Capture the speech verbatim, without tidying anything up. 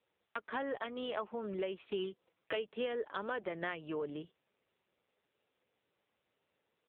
ꯃꯈꯜ ꯑꯅꯤ ꯑꯍꯨꯝ ꯂꯩꯁꯤ ꯀꯩꯊꯦꯜ ꯑꯃꯗꯅ ꯌꯣꯜꯂꯤ꯫